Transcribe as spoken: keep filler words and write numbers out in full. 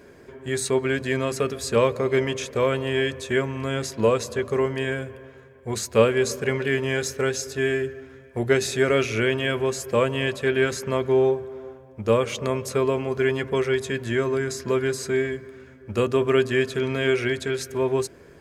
И соблюди нас от всякого мечтания и темная сласти кроме, устави стремление страстей, угаси разжение восстания телесного, дашь нам целомудренне пожить и дела и словесы, да добродетельное жительство вос...